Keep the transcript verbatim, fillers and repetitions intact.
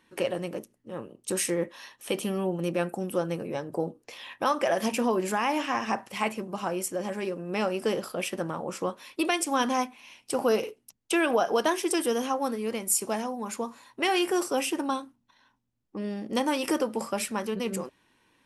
给了那个嗯，就是 fitting room 那边工作的那个员工，然后给了他之后，我就说，哎，还还还挺不好意思的。他说有没有一个合适的吗？我说一般情况他就会，就是我我当时就觉得他问的有点奇怪，他问我说没有一个合适的吗？嗯，难道一个都不合适吗？就那种。